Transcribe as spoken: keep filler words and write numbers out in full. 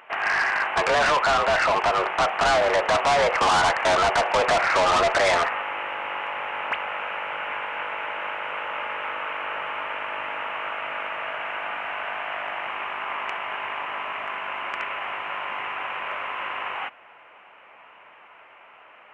Гляжу карандашом, подправили, добавить марок на такую-то сумму, например.